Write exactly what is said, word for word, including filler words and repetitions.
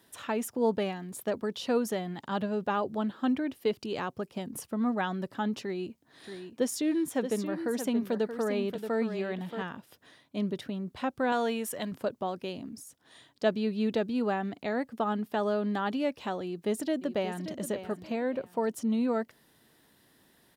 high school bands that were chosen out of about one hundred fifty applicants from around the country. The students have the been students rehearsing have been for the rehearsing parade for, the for a year and a half, in between pep rallies and football games. W U W M Eric Vaughn Fellow Nadia Kelly visited the band visited as the it band prepared for its New York